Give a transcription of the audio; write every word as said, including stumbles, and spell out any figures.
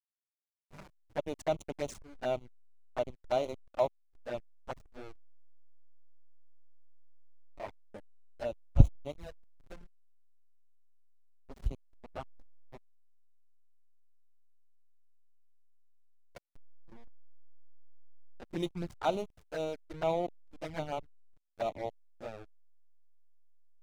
Ich habe jetzt ganz vergessen, ähm, bei dem Dreieck auch äh, passende, äh, passende Länge zu finden. Okay. Natürlich muss alles äh, genau die Länge haben, da auch äh,